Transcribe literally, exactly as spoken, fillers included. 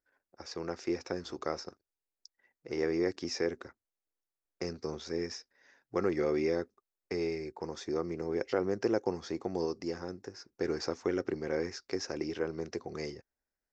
hace una fiesta en su casa. Ella vive aquí cerca. Entonces, bueno, yo había eh, conocido a mi novia. Realmente la conocí como dos días antes, pero esa fue la primera vez que salí realmente con ella.